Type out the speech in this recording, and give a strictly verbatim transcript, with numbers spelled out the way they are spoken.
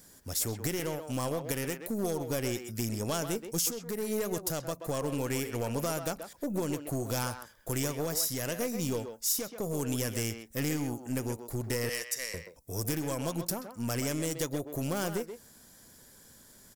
Macũngĩrĩro ma wongerereku wa ũrugarĩ thĩinĩ wa thĩ ũcũngĩrĩire gũtamba kwa rũng'ũrĩ rwa mũthanga, ũguo nĩ kuga kũrĩa gwaciaraga irio cia kũhũnia thĩ rĩu nĩ gũkunderete. Ũhũthĩri wa maguta marĩa menjagwo kuma thĩ